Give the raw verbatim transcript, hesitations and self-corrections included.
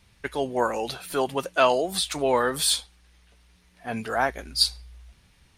magical world filled with elves, dwarves, and dragons.